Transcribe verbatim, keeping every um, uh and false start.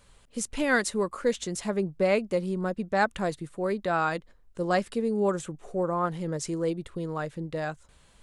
His parents, who were Christians, having begged that he might be baptized before he died, the life-giving waters were poured on him as he lay between life and death.